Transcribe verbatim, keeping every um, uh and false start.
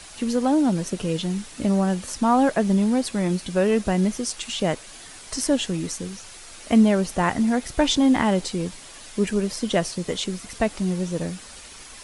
She was alone on this occasion, in one of the smaller of the numerous rooms devoted by Missus Touchett to social uses, and there was that in her expression and attitude which would have suggested that she was expecting a visitor.